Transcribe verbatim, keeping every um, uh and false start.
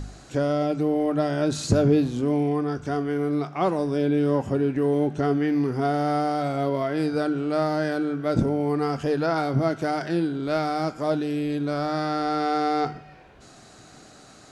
كادوا ليستفزونك من الأرض ليخرجوك منها وإذا لا يلبثون خلافك إلا قليلا.